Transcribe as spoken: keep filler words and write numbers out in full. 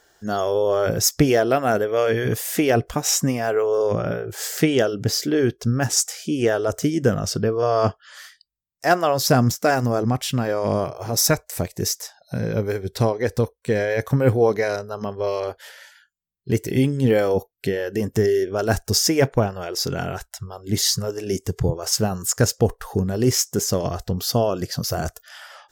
och spelarna, det var ju felpassningar och felbeslut mest hela tiden. Alltså det var en av de sämsta N H L-matcherna jag har sett faktiskt överhuvudtaget. Och jag kommer ihåg när man var lite yngre och det inte var lätt att se på N H L sådär, att man lyssnade lite på vad svenska sportjournalister sa, att de sa liksom så här att